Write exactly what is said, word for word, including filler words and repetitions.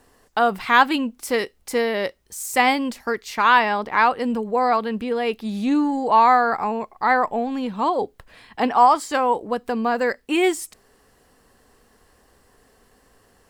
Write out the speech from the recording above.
of having to to send her child out in the world and be like, you are our, our only hope. And also what the mother is